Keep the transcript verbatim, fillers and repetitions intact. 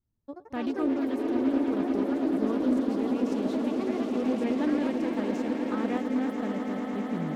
തടി കൊണ്ടുള്ള സ്തൂപം പുറത്തു ഗോതമ്പ് വിതറിയ ശേഷം ഒരു വെള്ളം നിറച്ച കലശം ആരാധനാ സ്ഥലത്ത് വെക്കുന്നു.